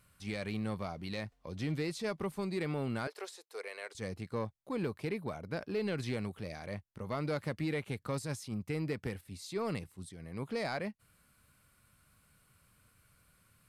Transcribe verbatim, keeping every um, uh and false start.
energia rinnovabile. Oggi invece approfondiremo un altro settore energetico, quello che riguarda l'energia nucleare, provando a capire che cosa si intende per fissione e fusione nucleare,